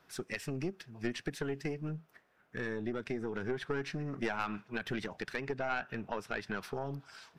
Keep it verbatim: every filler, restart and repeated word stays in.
zu essen gibt, Wildspezialitäten, äh, Leberkäse oder Hirschröllchen. Wir haben natürlich auch Getränke da in ausreichender Form